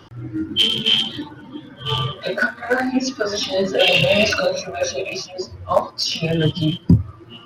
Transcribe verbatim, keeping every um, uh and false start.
The current position is on various controversial issues of theology.